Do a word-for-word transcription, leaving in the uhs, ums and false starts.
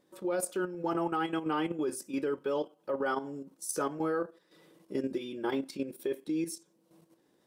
Northwestern one oh nine oh nine was either built around somewhere in the nineteen fifties